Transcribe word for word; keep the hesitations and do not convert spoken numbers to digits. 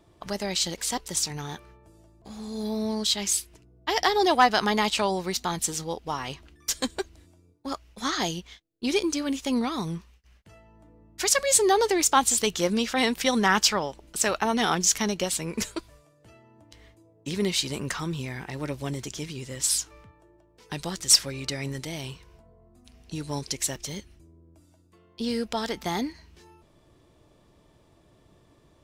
whether I should accept this or not. Oh, should I... I, I don't know why, but my natural response is, well, why? Well, why? You didn't do anything wrong. For some reason, none of the responses they give me for him feel natural. So, I don't know, I'm just kind of guessing. Even if she didn't come here, I would have wanted to give you this. I bought this for you during the day. You won't accept it? You bought it then?